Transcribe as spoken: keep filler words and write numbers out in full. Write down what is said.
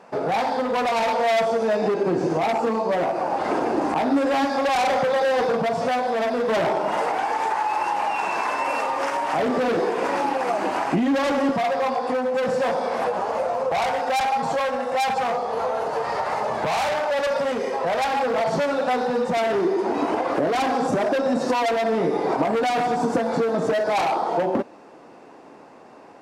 ర్యాంకులు కూడా ఆడగా వస్తుంది అని చెప్పేసి వాస్తవం కూడా అన్ని ర్యాంకులు ఆడపిల్లలే ఇప్పుడు ఫస్ట్ ర్యాంకులు అన్ని కూడా. అయితే ఈరోజు ఈ పథకం ముఖ్య ఉద్దేశం బాలికా కిషోర్ వికాసం, బాలికలకి ఎలాంటి రక్షణలు కల్పించాలి, ఎలాంటి శ్రద్ధ తీసుకోవాలని మహిళా శిశు సంక్షేమ శాఖ